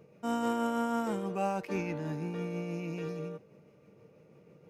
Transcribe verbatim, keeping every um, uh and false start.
बाकी नहीं